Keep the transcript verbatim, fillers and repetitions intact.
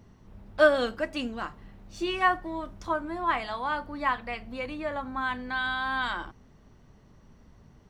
เออก็จริงว่ะเชี่ยกูทนไม่ไหวแล้วว่ากูอยากแดกเบียร์ที่เยอรมันนะ